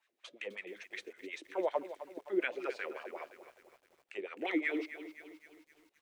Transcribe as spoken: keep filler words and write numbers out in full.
Gemini yksi pilkku viisi. Pyydän sitä seuraavaa. Kiitän. Moi!